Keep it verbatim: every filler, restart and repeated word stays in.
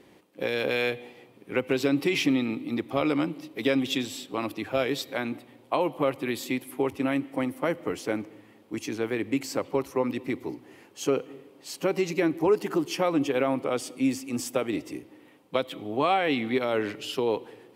uh, representation in, in the parliament, again, which is one of the highest, and our party received forty-nine point five percent, which is a very big support from the people. So strategic and political challenge around us is instability. But why we are so